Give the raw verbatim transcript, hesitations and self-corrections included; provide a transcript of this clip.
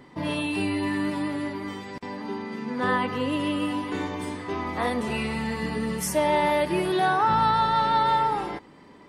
Maggie, and you said you loved